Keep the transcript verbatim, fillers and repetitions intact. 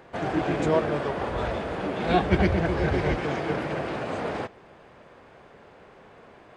Il giorno dopo mai.